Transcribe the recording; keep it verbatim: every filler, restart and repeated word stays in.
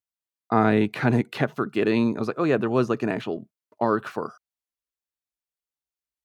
I kinda kept forgetting. I was like, "Oh, yeah, there was, like, an actual arc for"